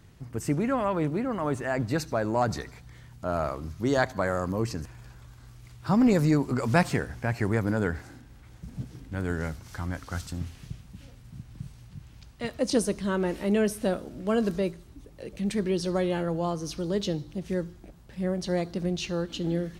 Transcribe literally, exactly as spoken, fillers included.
But see, we don't always, we don't always act just by logic. Uh, we act by our emotions. How many of you, go back here, back here, we have another, another uh, comment, question. It's just a comment. I noticed that one of the big contributors to writing on our walls is religion. If your parents are active in church and your